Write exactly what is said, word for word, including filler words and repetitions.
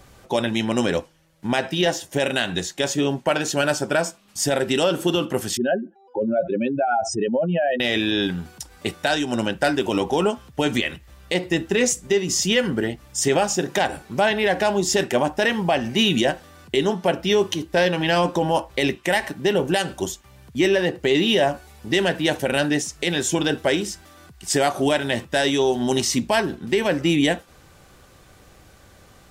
con el mismo número. Matías Fernández, que hace un par de semanas atrás se retiró del fútbol profesional con una tremenda ceremonia en el Estadio Monumental de Colo-Colo. Pues bien, este tres de diciembre se va a acercar, va a venir acá muy cerca, va a estar en Valdivia en un partido que está denominado como el Crack de los Blancos, y en la despedida de Matías Fernández en el sur del país, que se va a jugar en el Estadio Municipal de Valdivia.